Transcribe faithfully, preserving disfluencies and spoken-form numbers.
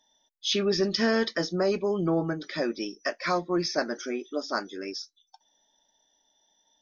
She was interred as Mabel Normand Cody at Calvary Cemetery, Los Angeles.